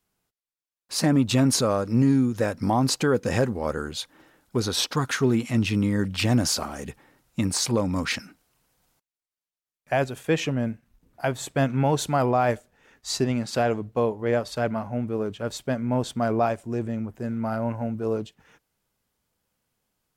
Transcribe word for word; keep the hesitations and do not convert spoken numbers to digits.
Sammy Gensaw knew that monster at the headwaters was a structurally engineered genocide in slow motion. As a fisherman, I've spent most of my life sitting inside of a boat right outside my home village. I've spent most of my life living within my own home village.